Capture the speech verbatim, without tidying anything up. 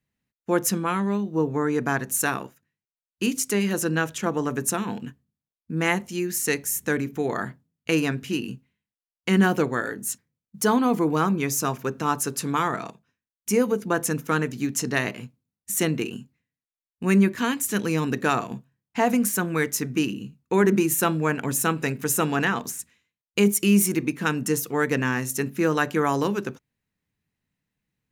For tomorrow will worry about itself. Each day has enough trouble of its own. Matthew six thirty-four, A M P. In other words, don't overwhelm yourself with thoughts of tomorrow. Deal with what's in front of you today. Cindy. When you're constantly on the go, having somewhere to be, or to be someone or something for someone else, it's easy to become disorganized and feel like you're all over the place.